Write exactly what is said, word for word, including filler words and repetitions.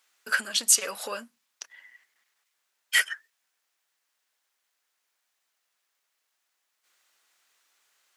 可能是结婚。